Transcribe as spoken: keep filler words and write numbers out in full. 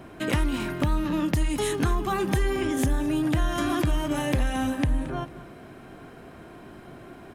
Я не понты, но понты за меня говорят.